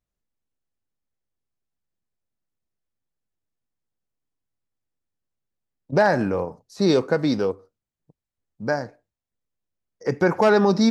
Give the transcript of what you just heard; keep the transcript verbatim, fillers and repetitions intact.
Bello, sì, ho capito. Beh, e per quale motivo?